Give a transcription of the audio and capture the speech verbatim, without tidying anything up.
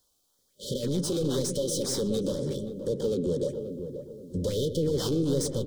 Хранителем я стал совсем недавно, около года. До этого жил я спокойно.